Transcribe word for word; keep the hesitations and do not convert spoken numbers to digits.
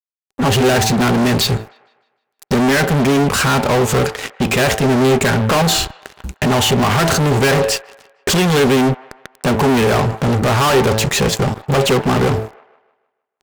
als je luistert naar de mensen. De American Dream gaat over, je krijgt in Amerika een kans en als je maar hard genoeg werkt, clean living, dan kom je wel. Dan behaal je dat succes wel, wat je ook maar wil.